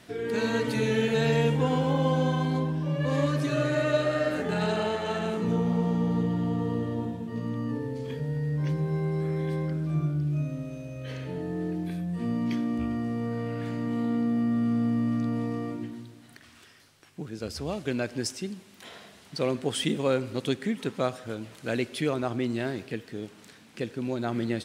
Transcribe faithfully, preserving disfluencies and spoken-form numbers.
Que tu es bon, ô Dieu d'amour. Vous pouvez vous asseoir, Glenak Nestil. Nous allons poursuivre notre culte par la lecture en arménien et quelques, quelques mots en arménien.